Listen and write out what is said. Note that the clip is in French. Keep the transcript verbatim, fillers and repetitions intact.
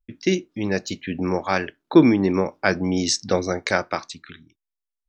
une attitude morale communément admise dans un cas particulier.